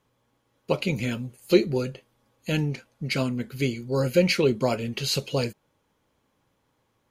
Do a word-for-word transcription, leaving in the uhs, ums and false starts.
Buckingham, Fleetwood, and John McVie were eventually brought in to supply them.